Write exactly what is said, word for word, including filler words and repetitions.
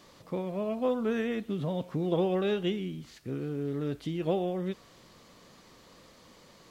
Corollet, nous encourons le risque, le Tyrol.